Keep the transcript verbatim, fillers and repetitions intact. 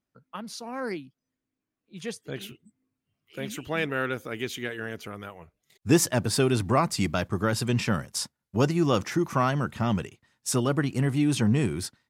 I'm sorry. You just thanks. You, thanks you, for playing, Meredith. I guess you got your answer on that one. This episode is brought to you by Progressive Insurance. Whether you love true crime or comedy, celebrity interviews or news,